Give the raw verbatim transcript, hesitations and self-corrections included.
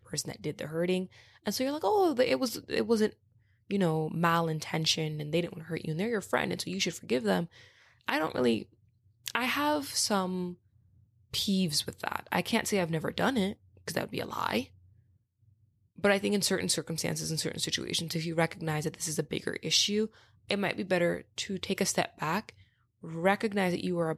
person that did the hurting. And so you're like, oh, it was, it wasn't, you know, malintention and they didn't want to hurt you and they're your friend. And so you should forgive them. I don't really, I have some peeves with that. I can't say I've never done it because that would be a lie. But I think in certain circumstances, in certain situations, if you recognize that this is a bigger issue, it might be better to take a step back, recognize that you are